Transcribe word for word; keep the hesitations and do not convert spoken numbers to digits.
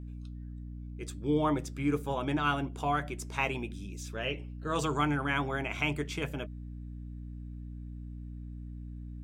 It's warm, it's beautiful. I'm in Island Park, it's Patty McGee's, right? Girls are running around wearing a handkerchief and a